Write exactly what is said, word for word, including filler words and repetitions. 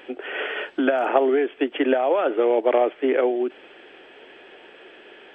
لە هەڵوێستێکی لاوازەوە بەڕاستی ئەو